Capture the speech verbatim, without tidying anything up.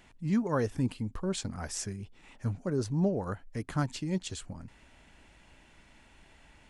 You are a thinking person, I see, and what is more, a conscientious one.